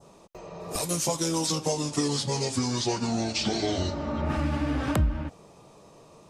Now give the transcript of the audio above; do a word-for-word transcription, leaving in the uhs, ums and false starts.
I've been fucking hoes and popping pills, man, I feel it's like a rock star.